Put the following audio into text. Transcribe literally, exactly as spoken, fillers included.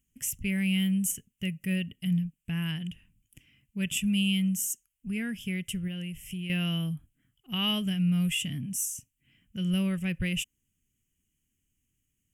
experience the good and bad, which means we are here to really feel all the emotions, the lower vibration.